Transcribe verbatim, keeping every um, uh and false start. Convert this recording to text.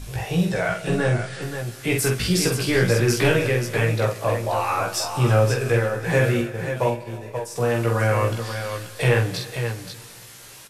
paint at, and then and then it's a piece of gear that is going to get banged up a lot. You know, they're heavy, bulky, they get slammed around, and and